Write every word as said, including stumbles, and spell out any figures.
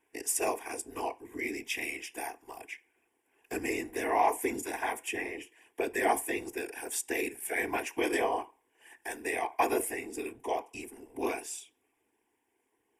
itself has not really changed that much. I mean, there are things that have changed, but there are things that have stayed very much where they are, and there are other things that have got even worse.